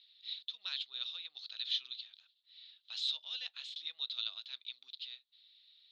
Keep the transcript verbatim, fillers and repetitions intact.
تو مجموعه های مختلف شروع کردم و سوال اصلی مطالعاتم این بود که